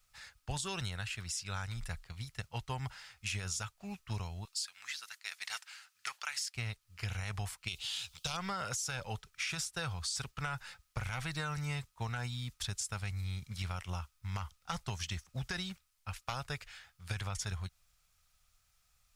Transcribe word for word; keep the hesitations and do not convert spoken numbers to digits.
pozorně naše vysílání, tak víte o tom, že za kulturou se můžete také vydat do pražské Grébovky. Tam se od šestého srpna pravidelně konají představení divadla M A. A to vždy v úterý a v pátek ve dvacet hodin.